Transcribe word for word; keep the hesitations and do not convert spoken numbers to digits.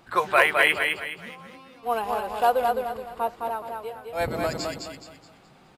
Go, baby. Want to have a southern hospitality? However much.